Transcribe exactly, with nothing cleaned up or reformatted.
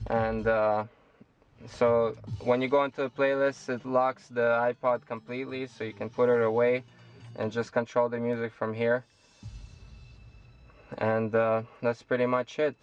and uh, so when you go into the playlist, it locks the iPod completely, so you can put it away and just control the music from here. And uh, that's pretty much it.